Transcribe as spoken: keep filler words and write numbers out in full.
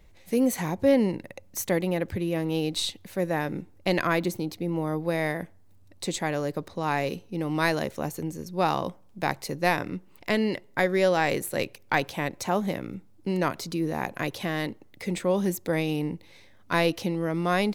things happen starting at a pretty young age for them. And I just need to be more aware to try to like apply, you know, my life lessons as well back to them. And I realized like I can't tell him not to do that. I can't control his brain. I can remind